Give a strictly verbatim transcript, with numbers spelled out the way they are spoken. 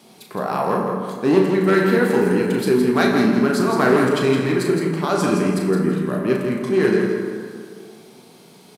per hour, then you have to be very careful there. You have to say, well, you might be, you might say, oh, my range changed, maybe it's going to be positive eight square meters per hour. You have to be clear that